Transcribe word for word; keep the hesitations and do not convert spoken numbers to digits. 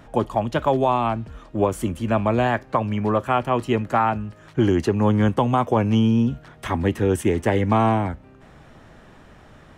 กฎของจักรวาลว่าสิ่งที่นำมาแลกต้องมีมูลค่าเท่าเทียมกันหรือจำนวนเงินต้องมากกว่านี้ทำให้เธอเสียใจมาก